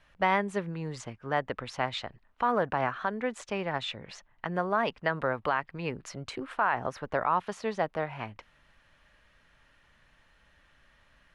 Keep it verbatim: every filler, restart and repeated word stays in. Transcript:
Bands of music led the procession, followed by a hundred state ushers and the like number of black mutes in two files with their officers at their head.